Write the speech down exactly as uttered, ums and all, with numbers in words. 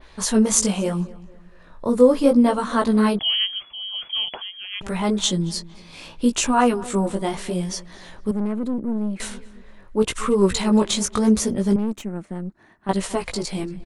As for Mister Hale, although he had never had an idea of apprehensions, he triumphed over their fears with an evident relief, which proved how much his glimpse into the nature of them had affected him.